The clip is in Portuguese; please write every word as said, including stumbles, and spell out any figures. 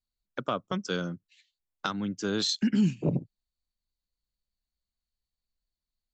Epá, pronto, eh, há muitas.